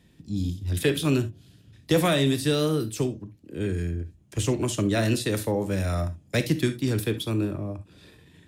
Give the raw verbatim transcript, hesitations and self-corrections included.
i halvfemserne. Derfor har jeg inviteret to øh, personer, som jeg anser for at være rigtig dygtige i halvfemserne, og